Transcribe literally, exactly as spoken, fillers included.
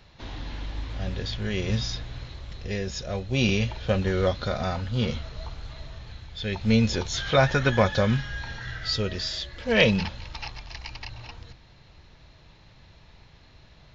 and this raise is away from the rocker arm here, so it means it's flat at the bottom, so the spring